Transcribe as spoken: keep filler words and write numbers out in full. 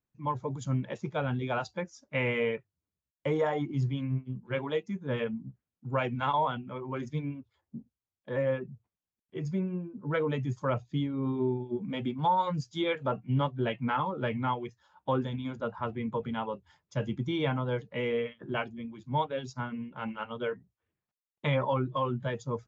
more focused on ethical and legal aspects. Uh, A I is being regulated um, right now, and well, it's been uh, it's been regulated for a few maybe months, years, but not like now. Like now with all the news that has been popping up about ChatGPT and other uh, large language models and and another uh, all all types of